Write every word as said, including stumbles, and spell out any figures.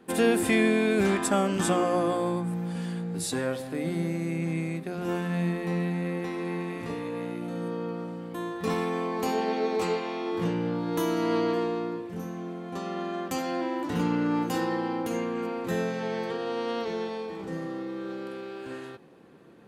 A few tons of this earthly delight.